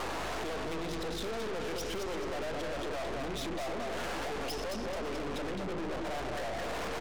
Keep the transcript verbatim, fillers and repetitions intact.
L'administració i la gestió del paratge natural municipal correspon a l'Ajuntament de Vilafranca.